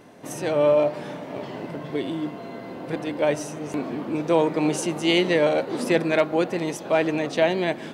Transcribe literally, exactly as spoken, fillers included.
Как бы и продвигать. Долго мы сидели, усердно работали, не спали ночами.